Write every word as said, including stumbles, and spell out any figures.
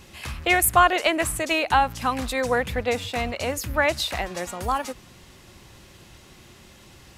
He was spotted in the city of Gyeongju, where tradition is rich and there's a lot of